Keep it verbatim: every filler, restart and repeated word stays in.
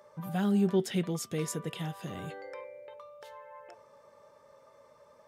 valuable table space at the cafe.